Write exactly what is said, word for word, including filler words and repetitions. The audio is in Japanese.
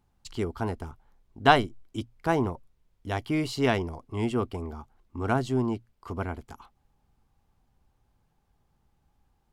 式を兼ねただいいっかいの野球試合の入場券が村中に配られた。